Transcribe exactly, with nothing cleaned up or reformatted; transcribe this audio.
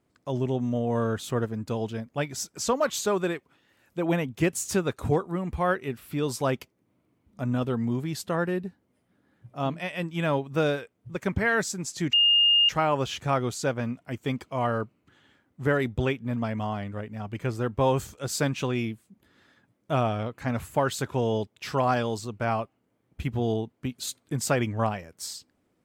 a little more sort of indulgent. Like so much so that it that when it gets to the courtroom part, it feels like another movie started. Um, and, and you know the the comparisons to Trial of the Chicago Seven, I think, are very blatant in my mind right now because they're both essentially uh, kind of farcical trials about people be inciting riots.